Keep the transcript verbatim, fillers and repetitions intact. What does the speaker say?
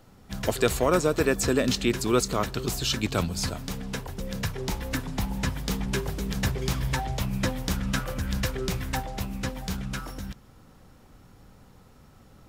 Auf der Vorderseite der Zelle entsteht so das charakteristische Gittermuster.